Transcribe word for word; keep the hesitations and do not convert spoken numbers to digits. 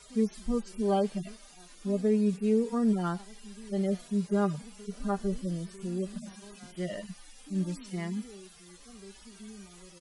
You're supposed to like it, whether you do or not, and if you don't, the proper thing is to look at what you did. Understand?